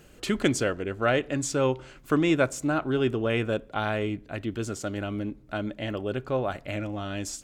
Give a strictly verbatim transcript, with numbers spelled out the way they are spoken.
too conservative, right? And so for me, that's not really the way that I, I do business. I mean, I'm an, I'm analytical. I analyze